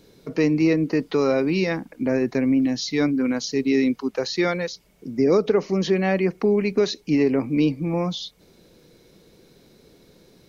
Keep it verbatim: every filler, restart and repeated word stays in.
Pendiente todavía la determinación de una serie de imputaciones de otros funcionarios públicos y de los mismos